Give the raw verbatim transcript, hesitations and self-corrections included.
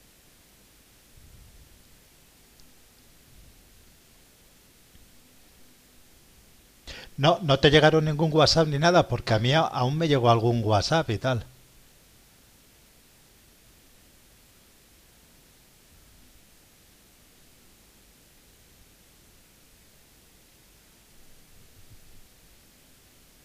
No, no te llegaron ningún WhatsApp ni nada, porque a mí a- aún me llegó algún WhatsApp y tal.